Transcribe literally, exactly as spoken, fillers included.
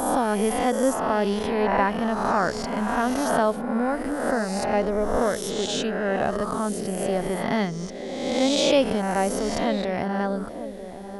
saw his headless body carried back in a cart, and found herself more confirmed by the reports which she heard of the constancy of his end, than shaken by so tender and melancholy